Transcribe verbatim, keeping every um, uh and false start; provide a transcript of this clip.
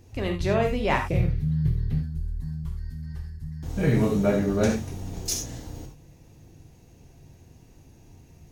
You can enjoy the yakking. Hey, welcome back everybody.